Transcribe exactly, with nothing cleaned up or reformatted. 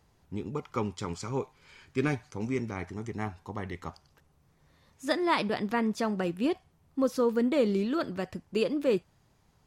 những bất công trong xã hội. Tiến Anh, phóng viên Đài Tiếng nói Việt Nam có bài đề cập. Dẫn lại đoạn văn trong bài viết, một số vấn đề lý luận và thực tiễn về